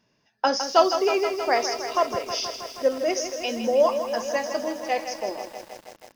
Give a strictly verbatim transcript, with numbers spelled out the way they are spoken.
Associated Press published the list in more accessible text form.